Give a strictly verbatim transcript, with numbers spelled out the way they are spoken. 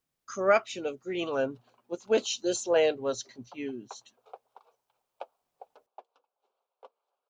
corruption of Greenland, with which this land was confused.